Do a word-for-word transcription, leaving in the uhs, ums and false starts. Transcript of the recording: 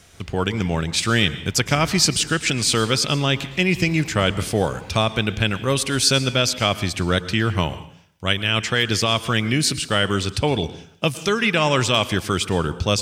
Supporting the morning stream. It's a coffee subscription service unlike anything you've tried before. Top independent roasters send the best coffees direct to your home. Right now, Trade is offering new subscribers a total of thirty dollars off your first order, plus